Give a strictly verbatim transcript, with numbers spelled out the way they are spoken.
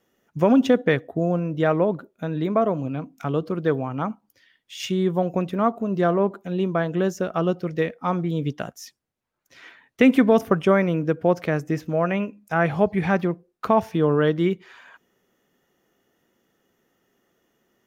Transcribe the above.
Vom începe cu un dialog în limba română alături de Oana și vom continua cu un dialog în limba engleză alături de ambii invitați. Thank you both for joining the podcast this morning. I hope you had your coffee already.